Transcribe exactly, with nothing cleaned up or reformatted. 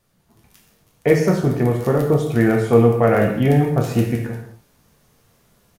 Estas últimas fueron construidas solo para el Union Pacific.